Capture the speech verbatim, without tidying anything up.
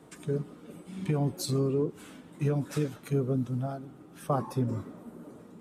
Porque viu um tesouro e ele teve que abandonar Fátima.